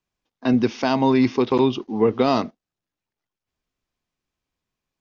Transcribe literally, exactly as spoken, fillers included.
And the family photos were gone.